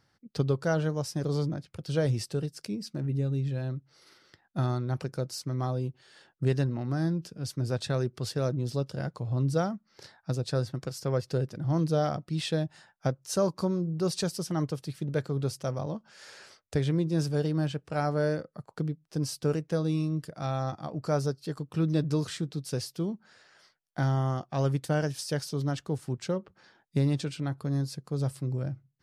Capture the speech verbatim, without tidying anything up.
to dokáže vlastne rozoznať. Pretože aj historicky sme videli, že uh, napríklad sme mali v jeden moment, sme začali posielať newsletter ako Honza a začali sme predstavovať, kto je ten Honza a píše a celkom dosť často sa nám to v tých feedbackoch dostávalo. Takže my dnes veríme, že práve ako keby ten storytelling a, a ukázať ako kľudne dlhšiu tú cestu, a, ale vytvárať vzťah so značkou Foodshop je niečo, čo nakoniec ako zafunguje.